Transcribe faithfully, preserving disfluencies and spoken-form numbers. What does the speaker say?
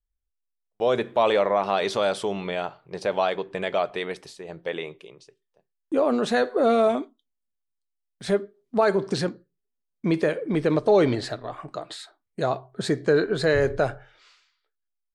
voitit paljon rahaa, isoja summia, niin se vaikutti negatiivisesti siihen peliinkin sitten. Joo, no se, öö, se vaikutti se, miten, miten mä toimin sen rahan kanssa. Ja sitten se, että